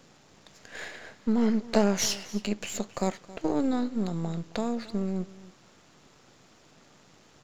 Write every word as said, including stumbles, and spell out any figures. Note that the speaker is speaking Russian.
Монтаж гипсокартона на монтажную